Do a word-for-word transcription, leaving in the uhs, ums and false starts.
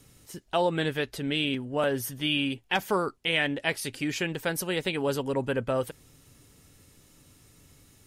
element of it to me was the effort and execution defensively. I think it was a little bit of both.